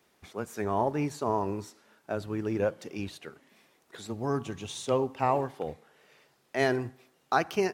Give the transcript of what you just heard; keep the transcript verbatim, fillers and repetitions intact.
Let's sing all these songs as we lead up to Easter, because the words are just so powerful. And I can't